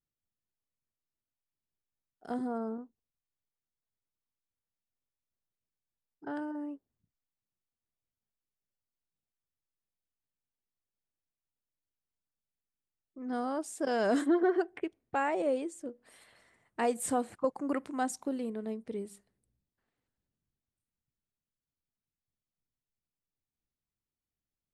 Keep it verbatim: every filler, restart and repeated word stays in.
Aham. Ai, nossa, que pai é isso? Aí só ficou com grupo masculino na empresa.